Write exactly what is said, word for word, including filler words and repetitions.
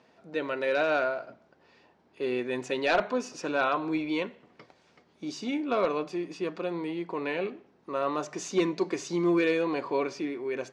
de manera eh, de enseñar, pues se le daba muy bien. Y sí, la verdad, sí, sí aprendí con él. Nada más que siento que sí me hubiera ido mejor si hubiera